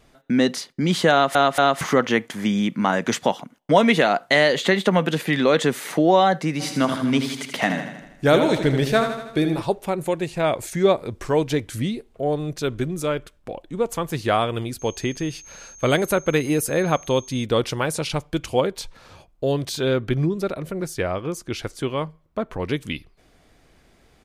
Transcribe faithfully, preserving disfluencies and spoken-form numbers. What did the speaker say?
mit Micha Project V mal gesprochen. Moin Micha, äh, stell dich doch mal bitte für die Leute vor, die dich noch nicht kennen. Ja, hallo, ich bin Micha, bin Hauptverantwortlicher für Project V und äh, bin seit boah, über zwanzig Jahren im E-Sport tätig. War lange Zeit bei der E S L, habe dort die deutsche Meisterschaft betreut und äh, bin nun seit Anfang des Jahres Geschäftsführer bei Project V.